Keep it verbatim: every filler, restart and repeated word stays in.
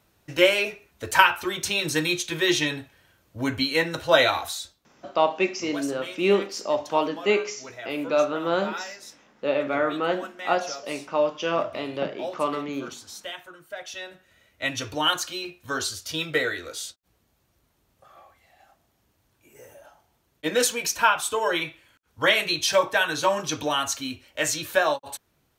Today, the top three teams in each division would be in the playoffs. Topics in the fields of politics and governments, the environment, arts and culture, and the economy. Versus Stafford Infection, and Jablonski versus Team Barryless. Oh yeah, yeah. In this week's top story, Randy choked on his own Jablonski as he fell